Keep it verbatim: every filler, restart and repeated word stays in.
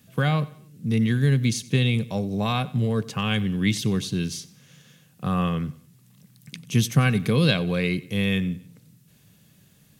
route, then you're going to be spending a lot more time and resources um, just trying to go that way. And